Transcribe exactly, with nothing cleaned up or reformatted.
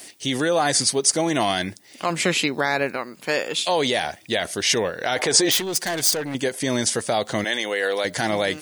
He realizes what's going on. I'm sure she ratted on Fish. Oh, yeah. Yeah, for sure. Because uh, she was kind of starting to get feelings for Falcone anyway, or like kind of mm-hmm. like